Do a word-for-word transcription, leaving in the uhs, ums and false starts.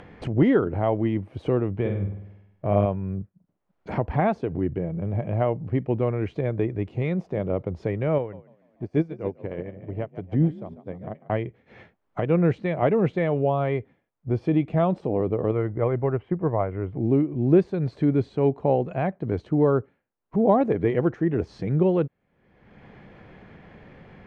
It's weird how we've sort of been, um, how passive we've been, and how people don't understand they, they can stand up and say no, and this isn't okay, and we have to do something. I, I, I don't understand. I don't understand why the city council or the or the L A Board of Supervisors lo listens to the so-called activists who are, who are they? Have they ever treated a single